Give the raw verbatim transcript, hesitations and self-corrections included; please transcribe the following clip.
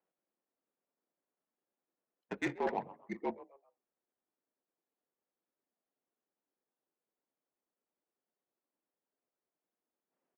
اكيد طبعا، اكيد طبعا.